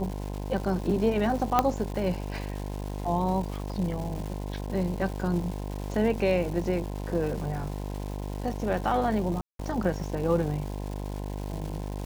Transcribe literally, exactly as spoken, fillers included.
약간 이디엠에 한참 빠졌을 때 아 그렇군요. 네 약간 재밌게 뮤직 그 뭐냐 페스티벌 따라다니고 막 한참 그랬었어요 여름에. 어.